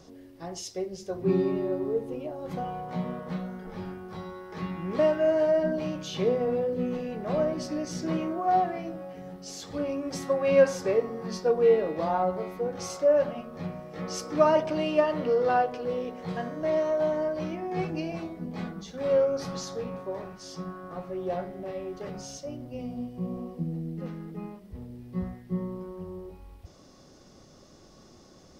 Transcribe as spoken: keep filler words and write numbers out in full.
and spins the wheel with the other. Merrily, cheerily, noiselessly whirring, swings the wheel, spins the wheel while the foot's stirring, sprightly and lightly and merrily ringing, trills the sweet voice of a young maiden singing.